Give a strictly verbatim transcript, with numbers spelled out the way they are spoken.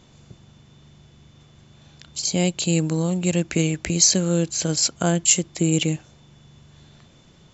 всякие блогеры переписываются с а четыре